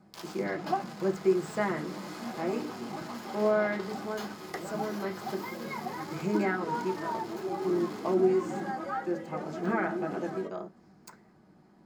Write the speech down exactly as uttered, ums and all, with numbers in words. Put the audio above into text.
to hear what's being said, right? Or just want someone likes to hang out with people who always just talk Lashon Hara about other people.